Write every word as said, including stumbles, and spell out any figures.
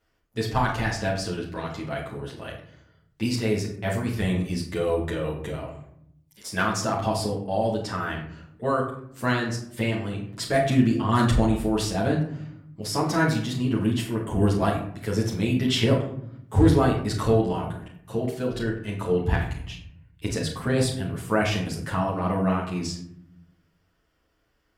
This podcast episode is brought to you by Coors Light. These days, everything is go, go, go. It's nonstop hustle all the time. Work, friends, family, expect you to be on twenty-four seven. Well, sometimes you just need to reach for a Coors Light because it's made to chill. Coors Light is cold lagered, cold filtered, and cold packaged. It's as crisp and refreshing as the Colorado Rockies.